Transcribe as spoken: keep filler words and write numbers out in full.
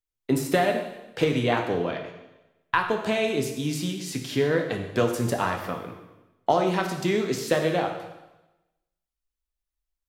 Instead, pay the Apple way. Apple Pay is easy, secure, and built into iPhone. All you have to do is set it up.